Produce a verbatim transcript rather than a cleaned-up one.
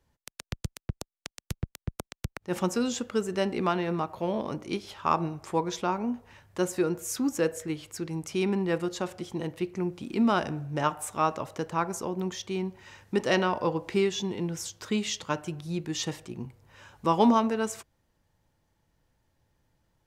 Der französische Präsident Emmanuel Macron und ich haben vorgeschlagen, dass wir uns zusätzlich zu den Themen der wirtschaftlichen Entwicklung, die immer im Märzrat auf der Tagesordnung stehen, mit einer europäischen Industriestrategie beschäftigen. Warum haben wir das